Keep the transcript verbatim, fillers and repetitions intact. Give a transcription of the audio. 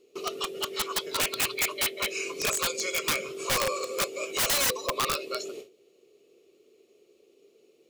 じゃあさんじゅうねんまえだ。いや、僕は学びました。